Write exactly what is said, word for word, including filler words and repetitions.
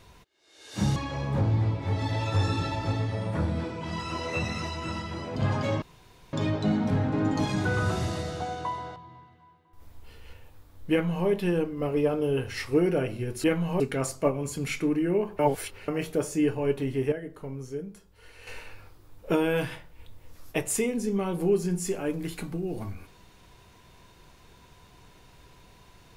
Wir haben heute Marianne Schröder hier. Wir haben heute Gast bei uns im Studio. Ich freue mich, dass Sie heute hierher gekommen sind. Äh, erzählen Sie mal, wo sind Sie eigentlich geboren?